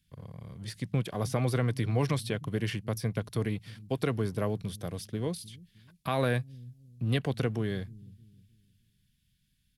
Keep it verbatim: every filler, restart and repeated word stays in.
vyskytnúť, ale samozrejme tých možností, ako vyriešiť pacienta, ktorý potrebuje zdravotnú starostlivosť, ale nepotrebuje